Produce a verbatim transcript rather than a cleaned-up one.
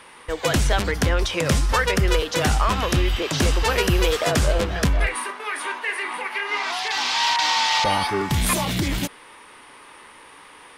What's up or don't you? Wonder who made ya? I'm a rude bitch, nigga. What are you made up of? Make some noise with Dizzy fucking Rock!